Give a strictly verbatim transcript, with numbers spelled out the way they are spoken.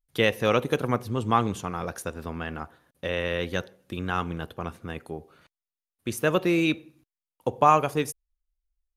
Και θεωρώ ότι και ο τραυματισμός Μάγνουσον άλλαξε τα δεδομένα ε, για την άμυνα του Παναθηναϊκού. Πιστεύω ότι ο ΠΑΟΚ αυτή τη